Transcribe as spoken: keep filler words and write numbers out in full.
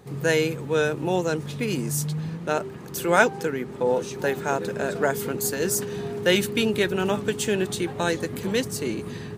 They were more than pleased that throughout the report they've had uh, references. They've been given an opportunity by the committee